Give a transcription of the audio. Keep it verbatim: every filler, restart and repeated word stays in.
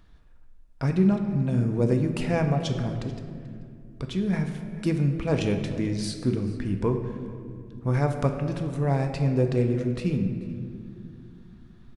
I do not know whether you care much about it, but you have given pleasure to these good old people, who have but little variety in their daily routine.